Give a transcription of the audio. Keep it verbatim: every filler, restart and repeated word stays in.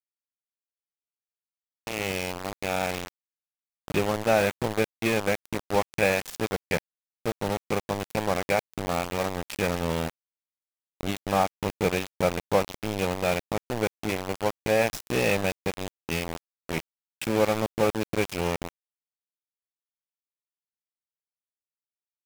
e magari devo andare a convertire vecchi V H S, perché poi comunque quando siamo ragazzi, ma allora non c'erano gli smartphone per registrare le cose, quindi devo andare a convertire il V H S e metterli insieme, quindi ci vorranno ancora due o tre giorni.